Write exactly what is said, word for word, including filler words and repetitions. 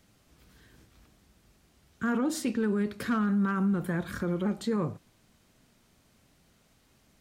Aros i glywed cân mam y ferch ar y radio.